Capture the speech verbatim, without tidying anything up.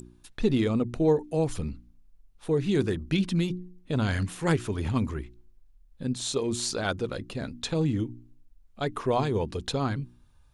Pity on a poor orphan, for here they beat me, and I am frightfully hungry, and so sad that I can't tell you. I cry all the time.